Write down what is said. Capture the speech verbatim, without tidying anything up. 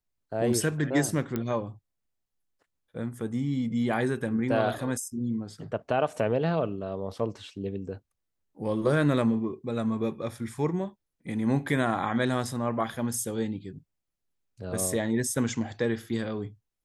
ايوه ومثبت شفتها. جسمك في الهواء. فاهم؟ فدي دي عايزة تمرين ولا انت خمس سنين مثلا. انت بتعرف تعملها ولا ما وصلتش الليفل ده؟ والله انا لما ببقى لما ببقى في الفورمة، يعني ممكن اعملها مثلا اربع خمس ثواني كده. بس اه. يعني لسه مش محترف فيها قوي.